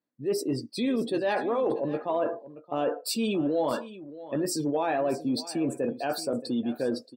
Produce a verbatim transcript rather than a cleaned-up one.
This is due to that rope. I'm going to call it uh, T one. And this is why I like to use T instead of F sub T, because